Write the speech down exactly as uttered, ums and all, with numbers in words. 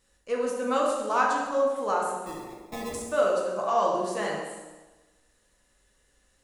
It was the most logical of philosophy, and disposed of all loose ends.